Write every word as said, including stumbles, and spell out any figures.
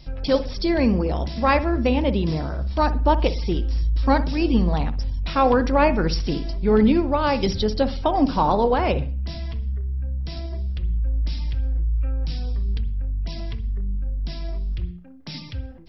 tilt steering wheel, driver vanity mirror, front bucket seats, front reading lamps, power driver's seat. Your new ride is just a phone call away.